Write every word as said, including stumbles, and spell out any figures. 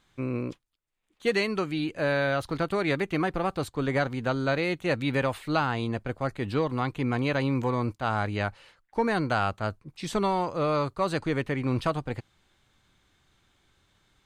mh, chiedendovi, eh, ascoltatori, avete mai provato a scollegarvi dalla rete, a vivere offline per qualche giorno anche in maniera involontaria? Com'è andata? Ci sono uh, cose a cui avete rinunciato perché